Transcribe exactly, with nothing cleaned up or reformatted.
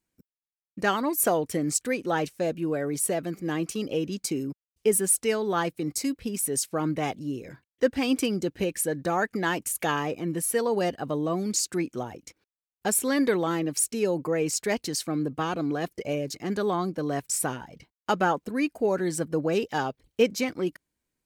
Donald Sultan, Streetlight, February seventh, nineteen eighty-two, is a still life in two pieces from that year. The painting depicts a dark night sky and the silhouette of a lone streetlight. A slender line of steel gray stretches from the bottom left edge and along the left side. About three quarters of the way up, it gently